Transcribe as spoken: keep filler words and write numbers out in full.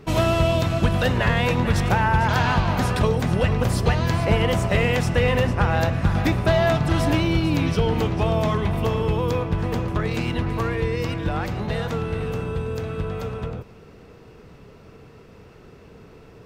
With an anguish cry, his coat wet with sweat and his hair standing high, he fell to his knees on the barroom floor and prayed and prayed like never.